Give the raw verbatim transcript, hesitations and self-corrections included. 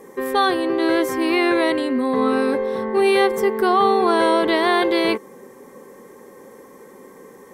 find us here anymore. We have to go out and